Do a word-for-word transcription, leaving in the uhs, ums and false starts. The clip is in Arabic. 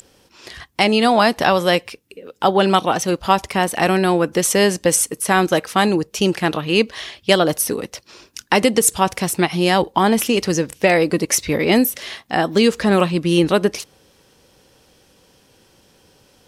And you know what? I was like, أول مرة أسوي podcast. I don't know what this is, but it sounds like fun. والteam كان رهيب. يلا, let's do it. I did this podcast مع هي. Honestly, it was a very good experience. Uh, ضيوف كانوا رهيبين. ردت